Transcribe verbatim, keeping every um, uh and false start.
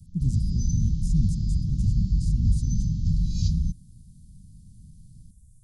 It is a fortnight since I was questioned on the same subject.